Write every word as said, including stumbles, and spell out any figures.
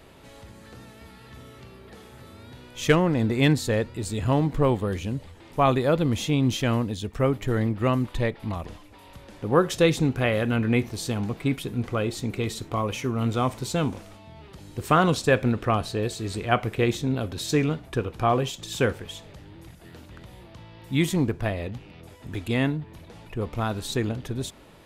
Shown in the inset is the Home Pro version, while the other machine shown is a Pro Touring Drum Tech model. The workstation pad underneath the cymbal keeps it in place in case the polisher runs off the cymbal. The final step in the process is the application of the sealant to the polished surface. Using the pad, begin to apply the sealant to the